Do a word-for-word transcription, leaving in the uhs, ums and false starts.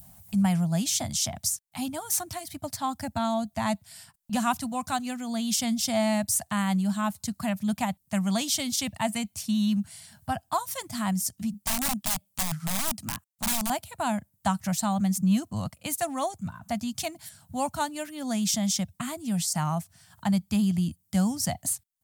in my relationships. I know sometimes people talk about that you have to work on your relationships and you have to kind of look at the relationship as a team, but oftentimes we don't get the roadmap. What I like about Doctor Solomon's new book is the roadmap that you can work on your relationship and yourself on a daily doses.